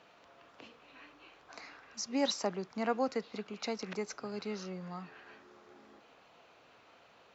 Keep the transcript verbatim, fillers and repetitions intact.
сбер салют не работает переключатель детского режима